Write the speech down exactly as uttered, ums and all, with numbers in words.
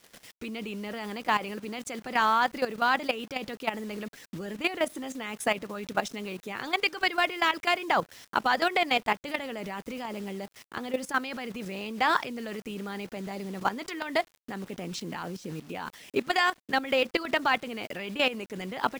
പിന്നെ ഡിന്നർ അങ്ങനെ കാര്യങ്ങൾ. പിന്നെ ചിലപ്പോൾ രാത്രി ഒരുപാട് ലേറ്റ് ആയിട്ടൊക്കെ ആണെന്നുണ്ടെങ്കിലും വെറുതെ ഒരു രസത്തിന് സ്നാക്സ് ആയിട്ട് പോയിട്ട് ഭക്ഷണം കഴിക്കുക, അങ്ങനത്തെയൊക്കെ പരിപാടിയുള്ള ആൾക്കാരുണ്ടാവും. അപ്പോൾ അതുകൊണ്ട് തന്നെ തട്ടുകടകൾ രാത്രി കാലങ്ങളിൽ അങ്ങനെ ഒരു സമയപരിധി വേണ്ട എന്നുള്ളൊരു തീരുമാനം ഇപ്പം എന്തായാലും ഇങ്ങനെ വന്നിട്ടുള്ളതുകൊണ്ട് നമുക്ക് ടെൻഷൻ്റെ ആവശ്യമില്ല. ഇപ്പോൾ ദാ നമ്മുടെ എട്ടുകൂട്ടം പാട്ട് ഇങ്ങനെ റെഡി ആയി നിൽക്കുന്നുണ്ട്. അപ്പോൾ